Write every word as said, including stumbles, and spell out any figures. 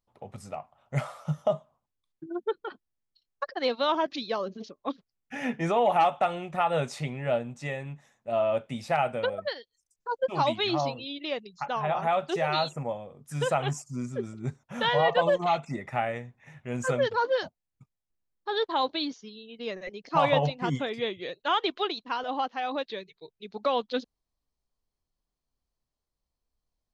我不知道。然后他可能也不知道他自己要的是什么。你说我还要当他的情人兼呃底下的他是逃避型依恋，你知道吗？还要还要加什么諮商师是不是？对，我要帮助他解开人生。他是他是他是逃避型依恋的，你靠越近他退越远，然后你不理他的话，他又会觉得你不你不够就是。